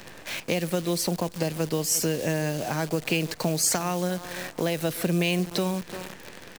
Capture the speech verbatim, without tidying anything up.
Erva doce, um copo de erva doce, uh, água quente com sal, leva fermento,